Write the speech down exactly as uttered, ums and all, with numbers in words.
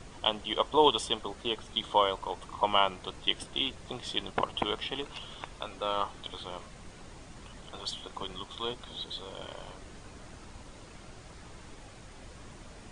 and you upload a simple txt file called command.txt. I think it's in part two actually, and uh, there's a that's what the code looks like. There's a